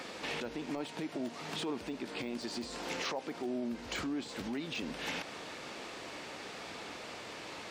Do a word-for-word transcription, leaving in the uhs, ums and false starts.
I think most people sort of think of Cairns as this tropical tourist region.